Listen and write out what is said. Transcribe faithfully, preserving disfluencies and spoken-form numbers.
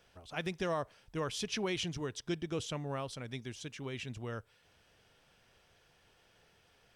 I think there are there are situations where it's good to go somewhere else, and I think there's situations where